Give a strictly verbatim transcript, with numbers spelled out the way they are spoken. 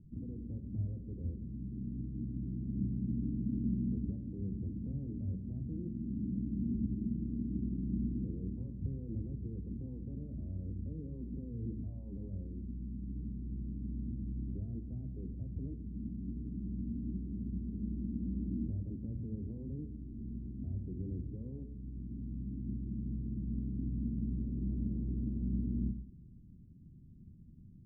Twitter test pilot today. Trajectory is confirmed by tracking. The reports here in the Mercury Control Center are A-OK all the way. Ground track is excellent. Cabin pressure is holding. Oxygen is go.